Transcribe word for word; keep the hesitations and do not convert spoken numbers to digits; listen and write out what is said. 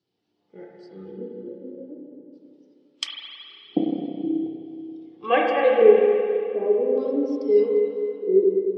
Alright, so I might try to do Barbie ones too.